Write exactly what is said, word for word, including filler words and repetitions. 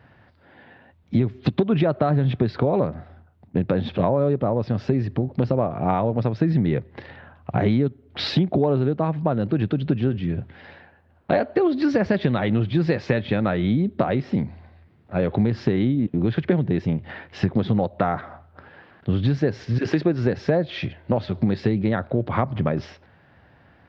E eu, todo dia à tarde, antes de ir pra escola, pra gente ir pra aula, eu ia pra aula assim, às seis e pouco, começava, a aula começava às seis e meia. Aí, eu, cinco horas ali, eu tava trabalhando, todo dia, todo dia, todo dia, todo dia. Aí até os dezessete anos, aí nos dezessete anos aí, aí sim. Aí eu comecei, eu te perguntei assim, você começou a notar, nos dezesseis para dezessete, nossa, eu comecei a ganhar corpo rápido demais.